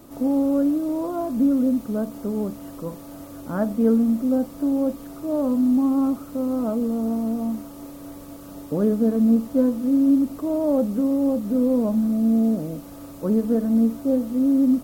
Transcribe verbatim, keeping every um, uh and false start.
рукою, а белым платочком, а белым платочком махала. Ой, вернися, жінко, додому, ой, вернися, жінко.